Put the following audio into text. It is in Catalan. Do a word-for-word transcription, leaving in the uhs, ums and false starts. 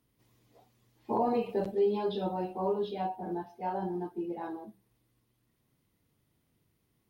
Fou amic de Plini el Jove i fou elogiat per Marcial en un epigrama.